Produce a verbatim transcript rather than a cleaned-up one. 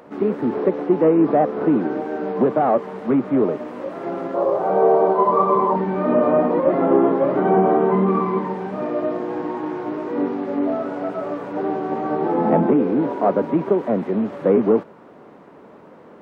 to sixty days at sea without refueling. And these are the diesel engines they will